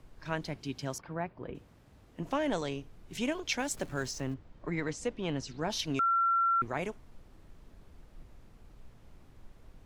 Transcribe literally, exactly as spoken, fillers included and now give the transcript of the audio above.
contact details correctly. And finally, if you don't trust the person or your recipient is rushing you right away,